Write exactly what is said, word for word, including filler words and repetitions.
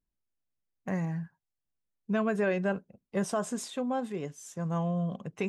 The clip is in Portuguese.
É. Não, mas eu ainda. Eu só assisti uma vez. Eu não. Tem